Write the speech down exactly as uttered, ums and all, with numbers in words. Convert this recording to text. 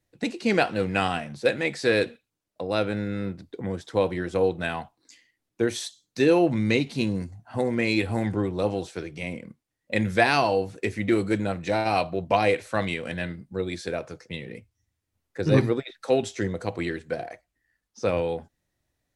I think it came out in oh nine. So that makes it eleven, almost twelve years old now. They're still making homemade homebrew levels for the game. And Valve, if you do a good enough job, will buy it from you and then release it out to the community. Because mm-hmm. they released Coldstream a couple years back. So